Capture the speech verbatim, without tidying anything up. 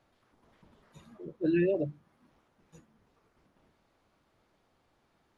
الرياضة.